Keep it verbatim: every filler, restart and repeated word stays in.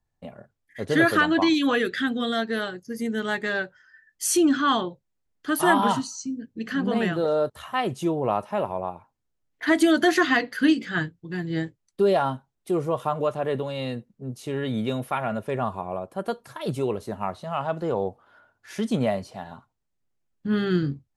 电影儿，呃，真其实的非常棒韩国电影我有看过那个最近的那个《信号》，它虽然不是啊。新的，你看过没有？那个太旧了，太老了。太旧了，但是还可以看，我感觉。对呀，就是说韩国它这东西，嗯，其实已经发展的非常好了。它它太旧了，信号信号还不得有十几年以前啊。嗯。